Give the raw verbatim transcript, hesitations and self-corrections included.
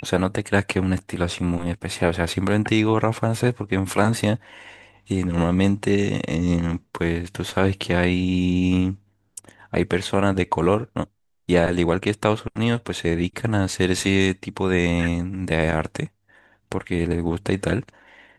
O sea, no te creas que es un estilo así muy especial. O sea, simplemente digo rap francés porque en Francia y normalmente, eh, pues tú sabes que hay, hay personas de color, ¿no? Y al igual que Estados Unidos, pues se dedican a hacer ese tipo de, de arte porque les gusta y tal.